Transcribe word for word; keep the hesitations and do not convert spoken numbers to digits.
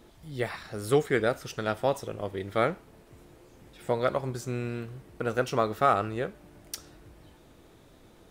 Ja, so viel dazu. Schneller Forza dann auf jeden Fall. Ich habe vorhin gerade noch ein bisschen... bin das Rennen schon mal gefahren hier.